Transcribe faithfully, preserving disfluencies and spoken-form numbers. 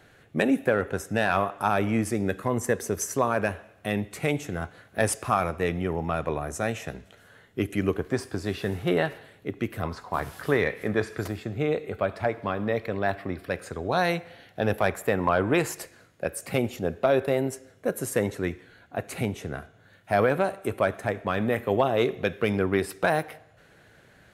Many therapists now are using the concepts of slider and tensioner as part of their neural mobilization. If you look at this position here, it becomes quite clear. In this position here, if I take my neck and laterally flex it away, and if I extend my wrist, that's tension at both ends, that's essentially a tensioner. However, if I take my neck away but bring the wrist back,